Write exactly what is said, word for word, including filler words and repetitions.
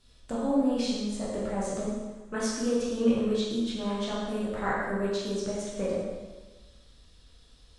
"The whole nation," said the president, "must be a team in which each man shall play the part for which he is best fitted."